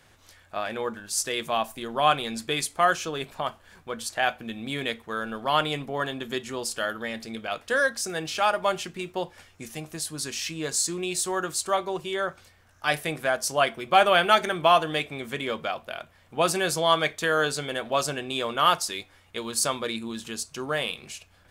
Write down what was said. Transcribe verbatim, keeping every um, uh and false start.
uh, in order to stave off the Iranians, based partially upon what just happened in Munich, where an Iranian-born individual started ranting about Turks and then shot a bunch of people. You think this was a Shia-Sunni sort of struggle here? I think that's likely. By the way, I'm not going to bother making a video about that. It wasn't Islamic terrorism and it wasn't a neo-Nazi. It was somebody who was just deranged.